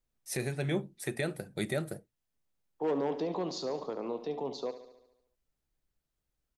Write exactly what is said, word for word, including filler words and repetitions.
setenta mil? Setenta? Oitenta? Pô, não tem condição, cara, não tem condição.